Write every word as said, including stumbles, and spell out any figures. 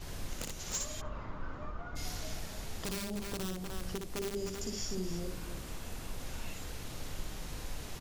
трум трум четыре стихии.